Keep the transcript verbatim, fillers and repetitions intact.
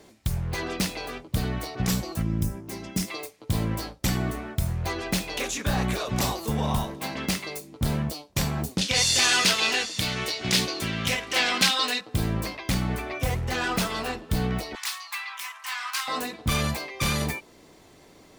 Get your back up off the wall. Get down on it. Get down on it. Get down on it. Get down on it.